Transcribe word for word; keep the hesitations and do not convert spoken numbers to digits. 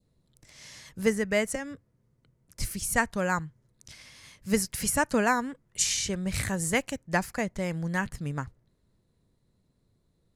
וזה בעצם תפיסת עולם. וזו תפיסת עולם שמחזקת דווקא את האמונה התמימה.